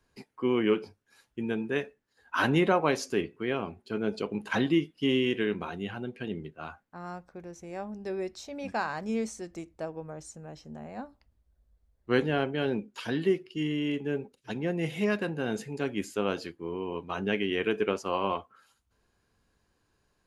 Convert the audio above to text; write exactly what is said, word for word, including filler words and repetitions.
그 요 있는데 아니라고 할 수도 있고요. 저는 조금 달리기를 많이 하는 편입니다. 아, 그러세요? 근데 왜 취미가 아닐 수도 있다고 말씀하시나요? 왜냐하면 달리기는 당연히 해야 된다는 생각이 있어 가지고 만약에 예를 들어서